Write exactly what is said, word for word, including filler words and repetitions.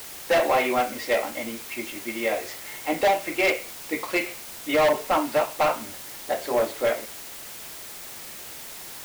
That way you won't miss out on any future videos. And don't forget to click the old thumbs up button. That's always great.